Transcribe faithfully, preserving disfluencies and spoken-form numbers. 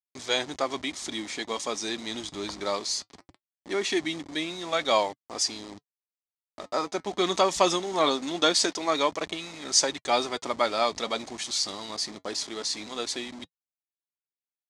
O inverno estava bem frio, chegou a fazer menos dois graus. E eu achei bem, bem legal, assim, até porque eu não estava fazendo nada. Não deve ser tão legal para quem sai de casa, vai trabalhar, ou trabalha em construção, assim, no país frio assim, não deve ser